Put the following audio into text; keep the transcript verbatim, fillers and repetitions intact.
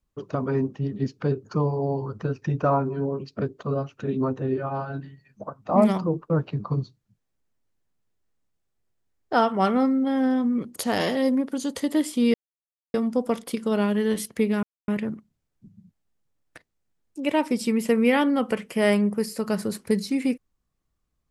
comportamenti rispetto del titanio, rispetto ad altri materiali e quant'altro, No, oppure che cosa? no, ma non... ehm, cioè, il mio progetto di tesi è un po' particolare da spiegare. I grafici mi serviranno perché in questo caso specifico